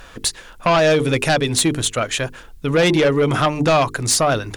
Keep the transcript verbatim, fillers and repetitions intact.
High over the cabin superstructure, the radio room hung dark and silent.